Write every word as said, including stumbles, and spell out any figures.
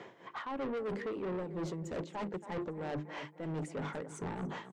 how to really create your love vision to attract the type of love that makes your heart smile.